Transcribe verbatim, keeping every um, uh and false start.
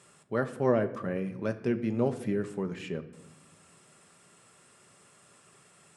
Wherefore I pray, let there be no fear for the ship.